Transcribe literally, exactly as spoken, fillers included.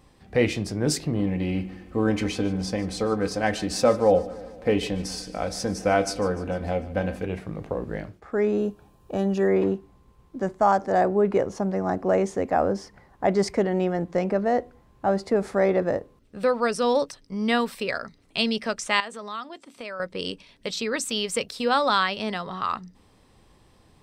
Patients in this community who are interested in the same service, and actually several patients uh, since that story were done have benefited from the program. Pre-injury, the thought that I would get something like LASIK, I was, I just couldn't even think of it. I was too afraid of it. The result, no fear. Amy Cook says, along with the therapy that she receives at Q L I in Omaha.